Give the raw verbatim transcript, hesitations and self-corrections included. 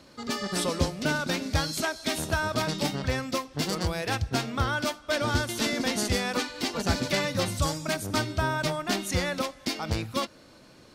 Solo una venganza que estaba cumpliendo. Yo no era tan malo, pero así me hicieron, pues aquellos hombres mandaron al cielo a mi hijo.